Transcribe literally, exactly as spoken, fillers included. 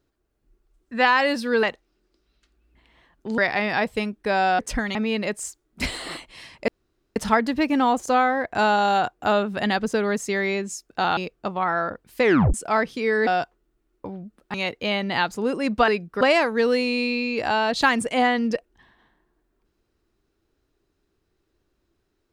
That is really... I, I think uh, turning... I mean, it's... It's hard to pick an all-star uh, of an episode or a series. Uh, of our favorites are here. Uh, it in absolutely, but Leia really uh, shines. And